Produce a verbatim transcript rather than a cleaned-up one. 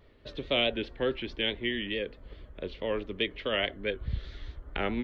justified this purchase down here yet as far as the big track, but I'm